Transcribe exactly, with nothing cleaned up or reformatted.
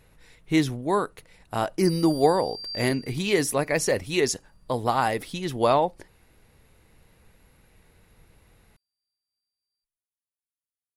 his work uh, in the world. And he is, like I said, he is alive. He is well.